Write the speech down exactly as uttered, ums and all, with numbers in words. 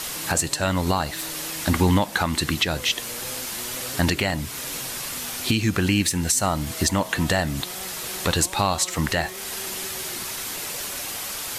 has eternal life and will not come to be judged. And again, he who believes in the Son is not condemned, but has passed from death